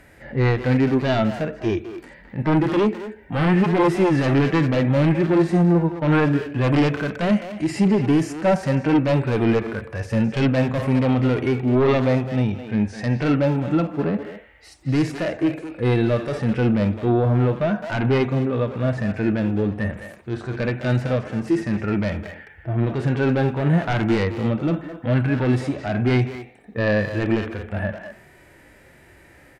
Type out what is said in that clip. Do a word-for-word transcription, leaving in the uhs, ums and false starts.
Twenty two का answer A. Twenty three, monetary policy is regulated by, monetary policy हम लोग को कौन रेगुलेट करता है? किसी भी देश का सेंट्रल बैंक रेगुलेट करता है। सेंट्रल बैंक ऑफ इंडिया मतलब एक वो वाला बैंक नहीं फ्रेंड्स, सेंट्रल बैंक मतलब पूरे देश का एक लौता सेंट्रल बैंक, तो वो हम लोग का आरबीआई को हम लोग अपना सेंट्रल बैंक बोलते हैं। तो इसका correct answer option C central bank. तो हम लोग का सेंट्रल बैंक कौन है? आरबीआई। तो मतलब मॉनेटरी पॉलिसी आरबीआई रेगुलेट करता है।